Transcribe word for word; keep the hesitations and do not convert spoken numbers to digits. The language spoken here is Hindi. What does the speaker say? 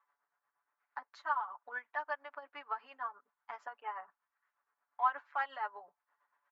अच्छा, उल्टा करने पर भी वही नाम, ऐसा क्या है? और फल है वो?